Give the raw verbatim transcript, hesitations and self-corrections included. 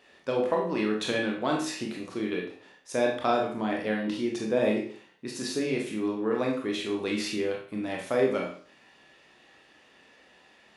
They'll probably return at once, he concluded. Sad part of my errand here today is to see if you will relinquish your lease here in their favour.